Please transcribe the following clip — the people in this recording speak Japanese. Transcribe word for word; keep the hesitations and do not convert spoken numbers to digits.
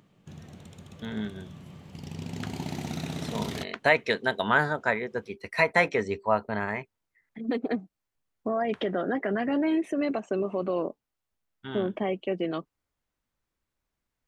うん。そうね。退去、なんかマンション借りるときって、退去時怖くない？怖いけど、なんか長年住めば住むほど、そのうん。退去時の